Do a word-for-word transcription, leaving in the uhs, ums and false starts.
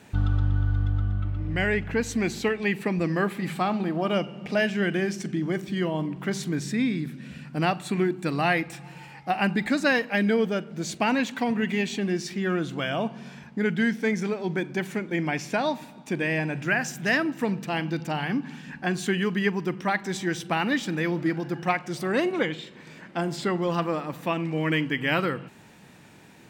Merry Christmas, certainly from the Murphy family. What a pleasure it is to be with you on Christmas Eve. An absolute delight. Uh, and because I, I know that the Spanish congregation is here as well, I'm going to do things a little bit differently myself today and address them from time to time. And so you'll be able to practice your Spanish and they will be able to practice their English. And so we'll have a, a fun morning together.